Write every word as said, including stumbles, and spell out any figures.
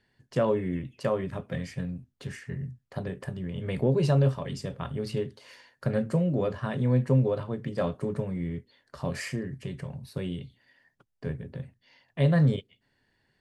教育教育它本身就是它的它的原因，美国会相对好一些吧，尤其可能中国它因为中国它会比较注重于考试这种，所以对对对，哎，那你